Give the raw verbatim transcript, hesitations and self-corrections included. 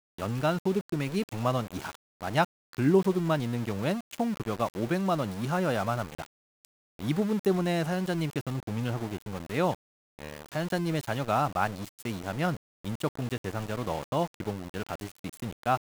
연간 소득 금액이 백만 원 이하, 만약 근로소득만 있는 경우엔 총 급여가 오백만 원 이하여야만 합니다. 이 부분 때문에 사연자님께서는 고민을 하고 계신 건데요. 네, 사연자님의 자녀가 만 이십 세 이하면 인적공제 대상자로 넣어서 기본공제를 받을 수 있으니까